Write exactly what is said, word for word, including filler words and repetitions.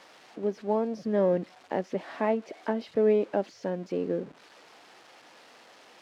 was once known as the Haight Ashbury of San Diego.